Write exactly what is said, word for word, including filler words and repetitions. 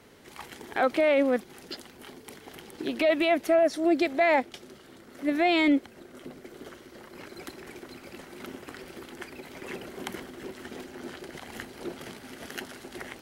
Okay, well, you're gonna be able to tell us when we get back to the van.